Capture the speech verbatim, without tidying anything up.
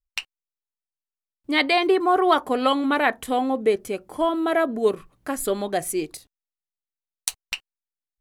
Nyadendi morwako long maratong' obet e kom marabuor kasomo gaset.